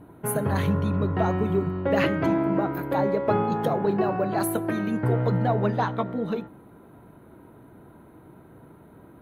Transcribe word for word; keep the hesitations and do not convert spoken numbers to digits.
Sana hindi magbago yun, dahil di ko makakaya pag ikaw ay nawala sa piling ko. Pag nawala ka buhay